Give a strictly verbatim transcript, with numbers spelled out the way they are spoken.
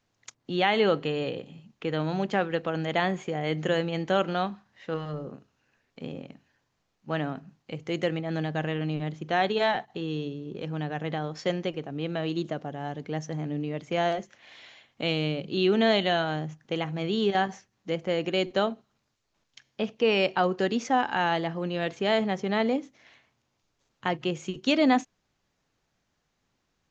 Y algo que, que tomó mucha preponderancia dentro de mi entorno, yo, eh, bueno, estoy terminando una carrera universitaria y es una carrera docente que también me habilita para dar clases en universidades. Eh, y una de las, de las medidas de este decreto es que autoriza a las universidades nacionales a que si quieren hacer